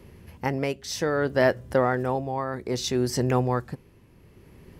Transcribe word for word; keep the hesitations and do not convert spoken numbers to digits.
and make sure that there are no more issues and no more